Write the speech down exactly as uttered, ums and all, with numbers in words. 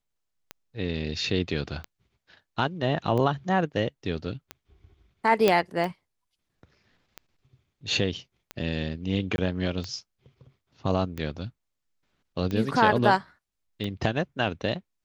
Ee, şey diyordu. Anne, Allah nerede diyordu. Her yerde. Şey, ee, niye göremiyoruz falan diyordu. O da diyordu ki oğlum Yukarıda. internet nerede?